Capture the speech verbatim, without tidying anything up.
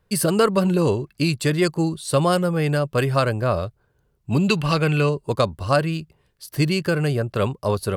ఈ సందర్భంలో ఈ చర్యకు సమానమైన పరిహారంగా ముందు భాగంలో ఒక భారీ స్థిరీకరణ యంత్రం అవసరం.